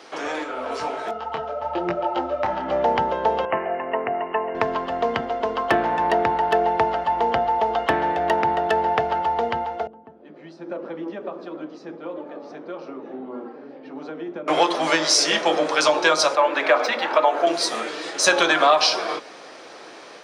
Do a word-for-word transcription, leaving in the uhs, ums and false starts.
Et puis cet après-midi à partir de dix-sept heures, donc à dix-sept heures, je vous, je vous invite à nous retrouver ici pour vous présenter un certain nombre des quartiers qui prennent en compte ce, cette démarche.